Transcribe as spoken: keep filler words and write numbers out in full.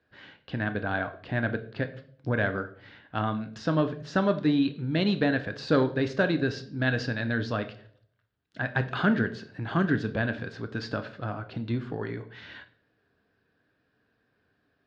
cannabidiol, cannabis, whatever. Um, some of some of the many benefits. So they study this medicine, and there's like I, I, hundreds and hundreds of benefits what this stuff uh, can do for you.